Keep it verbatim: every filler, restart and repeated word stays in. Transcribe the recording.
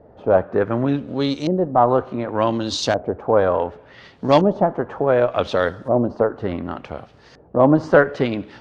perspective. And we, we ended by looking at Romans chapter twelve. Romans chapter twelve, I'm sorry, Romans thirteen, not twelve. Romans thirteen